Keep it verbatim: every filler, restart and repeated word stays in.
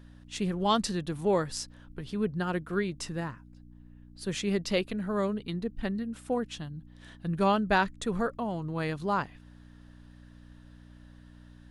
She had wanted a divorce, but he would not agree to that. So she had taken her own independent fortune and gone back to her own way of life.